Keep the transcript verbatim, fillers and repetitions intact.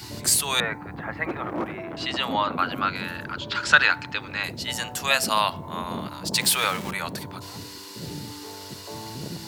엑소의 그 잘생긴 얼굴이 시즌 일 마지막에 아주 작살이 났기 때문에 시즌 이에서 어, 직소의 얼굴이 어떻게 바뀌